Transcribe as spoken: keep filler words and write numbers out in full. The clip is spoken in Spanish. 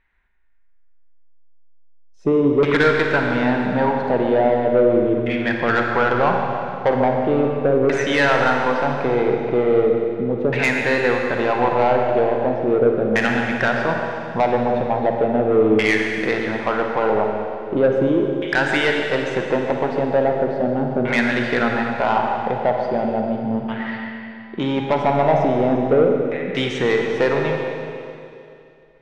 Sí, yo creo que también me gustaría revivir mi mejor recuerdo, por más que tal vez sí habrán cosas que, que mucha gente le gustaría borrar, yo considero que al menos en mi caso vale mucho más la pena revivir el mejor recuerdo. Y así casi el, el setenta por ciento de las personas también eligieron esta, esta opción, la misma. Y pasando a la siguiente, dice, ser un